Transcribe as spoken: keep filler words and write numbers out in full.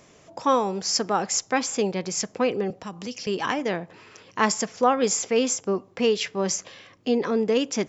qualms about expressing their disappointment publicly either, as the florist's Facebook page was inundated